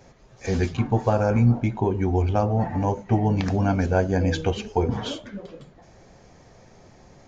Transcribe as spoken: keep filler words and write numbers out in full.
El equipo paralímpico yugoslavo no obtuvo ninguna medalla en estos Juegos.